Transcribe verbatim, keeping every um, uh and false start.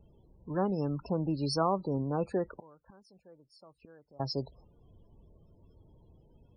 Rhenium can be dissolved in nitric or concentrated sulfuric acid.